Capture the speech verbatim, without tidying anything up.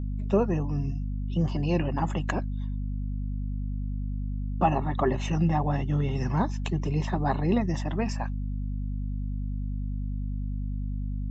de un ingeniero en África para recolección de agua de lluvia y demás, que utiliza barriles de cerveza.